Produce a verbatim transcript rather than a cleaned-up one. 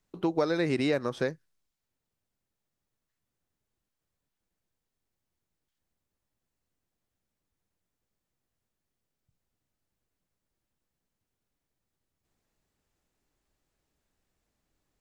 ¿Tú cuál elegirías? No sé.